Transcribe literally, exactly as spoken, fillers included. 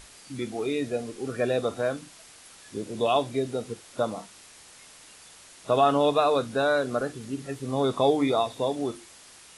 بيبقوا ايه زي ما بتقول غلابه، فاهم؟ بيبقوا ضعاف جدا في المجتمع. طبعا هو بقى وداه المراكز دي بحيث ان هو يقوي اعصابه